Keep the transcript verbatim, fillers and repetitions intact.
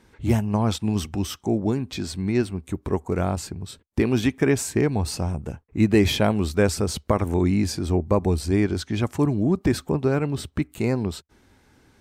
e a nós nos buscou antes mesmo que o procurássemos. Temos de crescer, moçada, e deixarmos dessas parvoíces ou baboseiras que já foram úteis quando éramos pequenos.